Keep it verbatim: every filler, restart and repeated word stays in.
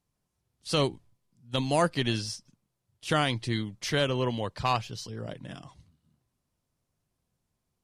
So the market is trying to tread a little more cautiously right now.